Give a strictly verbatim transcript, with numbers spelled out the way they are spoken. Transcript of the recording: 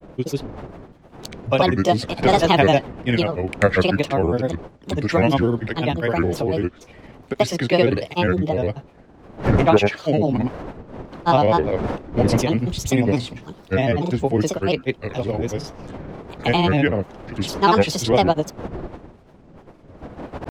Who's this? But it does have that, you know, chicken guitar, the drums are kind of great, so it, this is good, and, uh, I got home, uh, once again, singing this, and his voice is great, as always, and, uh, it's not just a step, but it's